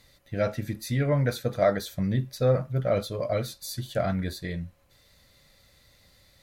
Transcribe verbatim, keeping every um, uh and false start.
Die Ratifizierung des Vertrages von Nizza wird also als sicher angesehen.